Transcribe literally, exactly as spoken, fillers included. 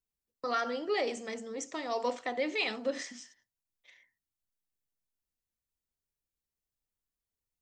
Lá no inglês, mas no espanhol eu vou ficar devendo.